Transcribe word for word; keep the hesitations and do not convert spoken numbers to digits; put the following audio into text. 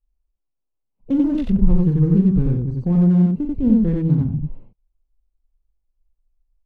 English composer William Byrd was born around fifteen thirty-nine.